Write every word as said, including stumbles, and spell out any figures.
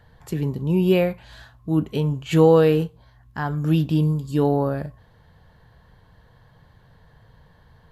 in the new year would enjoy um, reading your